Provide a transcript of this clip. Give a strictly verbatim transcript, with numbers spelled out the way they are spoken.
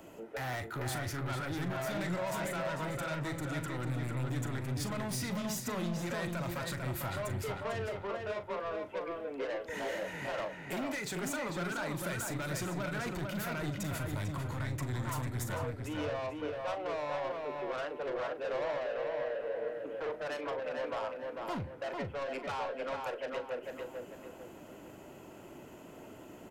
Ecco, cioè, ecco, guarda, l'emozione grossa è stata quando te l'hanno detto dietro, dietro, dietro le quinte. Insomma, non si è visto in diretta la faccia che hai fatto. Quello purtroppo non si è visto in diretta. E invece quest'anno lo guarderai il festival, e se lo guarderai per chi farai il tifo fra i concorrenti dell'edizione quest'anno? Io quest'anno sicuramente lo guarderò e supporteremo con le mani, perché sono di parte, non perché mi